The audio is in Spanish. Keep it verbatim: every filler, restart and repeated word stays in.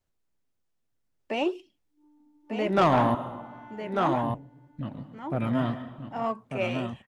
¿P? ¿P? No, ¿De no, no, ¿no? para nada. No, Ok. para nada.